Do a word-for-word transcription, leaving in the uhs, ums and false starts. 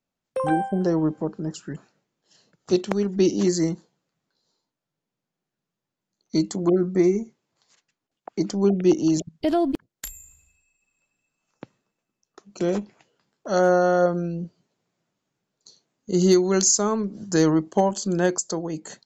Sunday report next week. It will be easy. It will be. It will be easy. It'll be. Okay. Um. He will send the report next week.